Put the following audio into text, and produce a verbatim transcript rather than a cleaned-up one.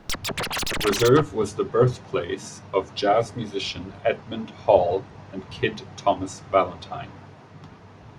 Reserve was the birthplace of jazz musician Edmond Hall and Kid Thomas Valentine.